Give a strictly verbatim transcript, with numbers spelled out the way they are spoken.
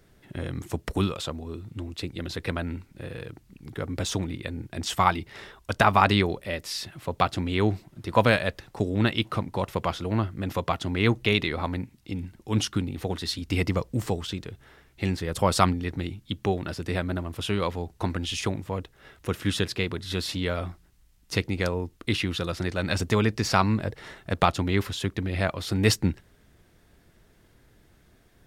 øh, forbryder sig mod nogle ting, jamen så kan man øh, gøre dem personligt ansvarlige. Og der var det jo, at for Bartomeu, det kan godt være, at corona ikke kom godt for Barcelona, men for Bartomeu gav det jo ham en, en undskyldning i forhold til at sige, at det her det var uforudsete hændelser. Jeg tror, jeg sammenligner lidt med i bogen, altså det her med, når man forsøger at få kompensation for et, for et flyselskab, og de så siger technical issues eller sådan et eller andet. Altså det var lidt det samme, at, at Bartomeu forsøgte med her, og så næsten